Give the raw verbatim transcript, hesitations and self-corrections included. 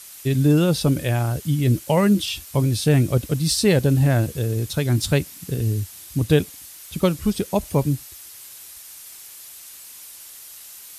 leder, som er i en Orange-organisering, og, og de ser den her øh, tre gange tre øh, model, så går det pludselig op for dem,